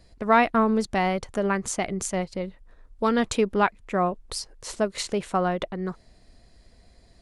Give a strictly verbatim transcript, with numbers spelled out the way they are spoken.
The right arm was bared, the lancet inserted. One or two black drops sluggishly followed, and nothing.